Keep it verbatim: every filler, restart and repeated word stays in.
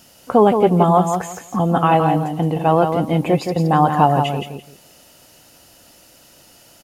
collected mollusks on the island and developed an interest in malacology.